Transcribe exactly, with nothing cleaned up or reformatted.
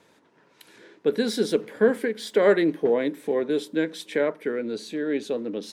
But this is a perfect starting point for this next chapter in the series on the Messiah.